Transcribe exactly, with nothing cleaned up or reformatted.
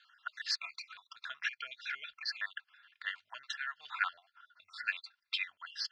and this until the country broke through at his head, gave one terrible howl, and fled due west.